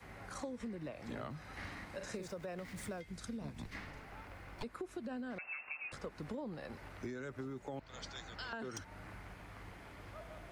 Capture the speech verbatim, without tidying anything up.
golvende lijn. Ja. Het geeft al bijna een fluitend geluid. Ik hoef er daarna op de bron en... Hier heb je uw contrast tegen. Ah.